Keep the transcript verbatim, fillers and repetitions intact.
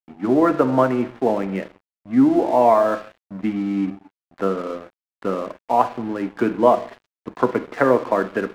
You're the money flowing in. You are the the the awesomely good luck, the perfect tarot card that